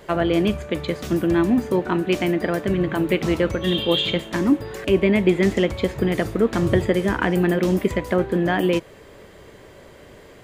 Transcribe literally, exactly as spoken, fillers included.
కావాలి అని ఎక్స్పెక్ట్ చేసుకుంటున్నాము. సో కంప్లీట్ అయిన తర్వాత నేను కంప్లీట్ వీడియో కూడా నేను పోస్ట్ చేస్తాను. ఏదైనా డిజైన్ సెలెక్ట్ చేసుకునేటప్పుడు కంపల్సరీగా అది మన రూమ్కి సెట్ అవుతుందా లేదా